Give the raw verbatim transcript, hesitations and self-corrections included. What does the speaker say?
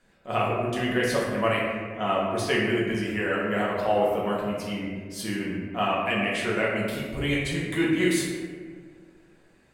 Uh, we're doing great stuff with your money. Um, we're staying really busy here. We're going to have a call with the marketing team soon um, and make sure that we keep putting it to good use.